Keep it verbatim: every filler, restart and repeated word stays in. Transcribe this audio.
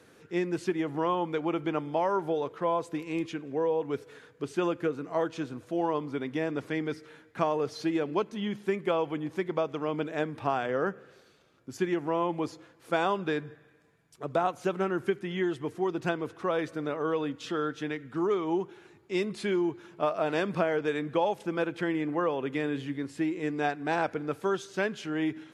in the city of Rome that would have been a marvel across the ancient world with basilicas and arches and forums and again the famous Colosseum. What do you think of when you think about the Roman Empire? The city of Rome was founded about seven hundred fifty years before the time of Christ in the early church, and it grew into uh, an empire that engulfed the Mediterranean world, again, as you can see in that map. And in the first century,